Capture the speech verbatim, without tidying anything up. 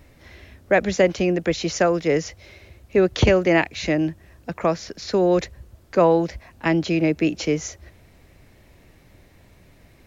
representing the British soldiers who were killed in action across Sword, Gold and Juno beaches.